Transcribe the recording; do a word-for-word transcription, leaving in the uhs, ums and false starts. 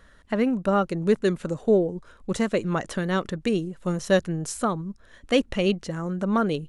Having bargained with them for the haul, whatever it might turn out to be, for a certain sum, they paid down the money,